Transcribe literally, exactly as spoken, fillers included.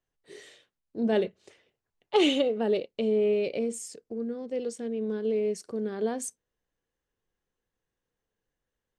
Vale, vale, eh, ¿es uno de los animales con alas?